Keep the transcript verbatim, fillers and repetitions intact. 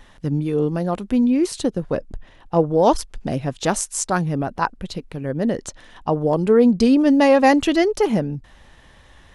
The mule may not have been used to the whip. A wasp may have just stung him at that particular minute. A wandering demon may have entered into him.